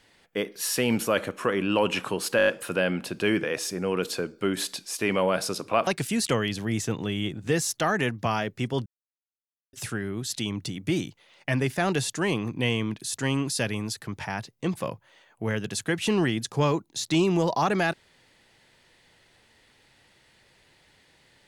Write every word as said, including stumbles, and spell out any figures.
it seems like a pretty logical step for them to do this in order to boost SteamOS as a platform. Like a few stories recently, this started by people through SteamDB, and they found a string named string settings compat info, where the description reads, quote, Steam will automatically